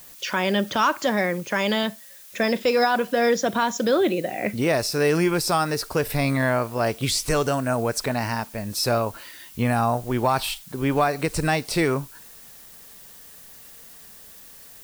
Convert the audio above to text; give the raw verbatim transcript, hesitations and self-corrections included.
trying to talk to her and trying to trying to figure out if there's a possibility there. Yeah, so they leave us on this cliffhanger of like, you still don't know what's going to happen. So, you know, we watch, we watch, get to night two.